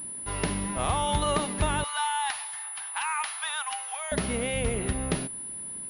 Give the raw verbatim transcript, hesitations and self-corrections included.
All of my life I've been working